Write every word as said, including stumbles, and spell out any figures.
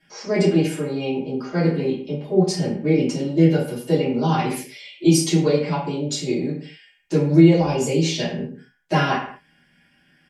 incredibly freeing, incredibly important, really, to live a fulfilling life, is to wake up into the realization that